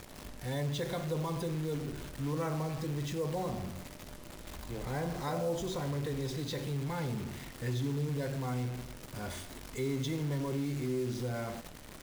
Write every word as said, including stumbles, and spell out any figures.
and check up the month in the lunar month in which you were born. Yeah. I'm, I'm also simultaneously checking mine, assuming that my uh, aging memory is uh,